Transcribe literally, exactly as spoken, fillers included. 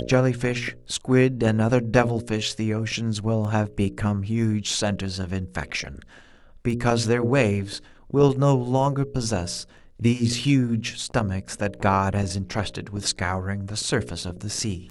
Jellyfish, squid, and other devilfish the oceans will have become huge centers of infection, because their waves will no longer possess these huge stomachs that God has entrusted with scouring the surface of the sea.